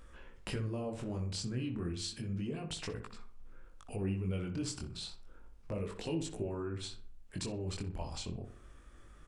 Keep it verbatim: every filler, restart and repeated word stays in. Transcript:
can love one's neighbors in the abstract, or even at a distance, but at close quarters, it's almost impossible.